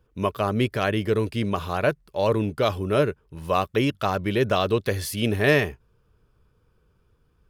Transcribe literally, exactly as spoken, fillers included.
مقامی کاریگروں کی مہارت اور ان کا ہنر واقعی قابل داد و تحسین ہیں۔